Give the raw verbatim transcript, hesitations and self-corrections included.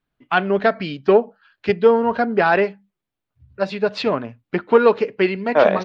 hanno capito che dovevano cambiare la situazione per quello che per il match eh,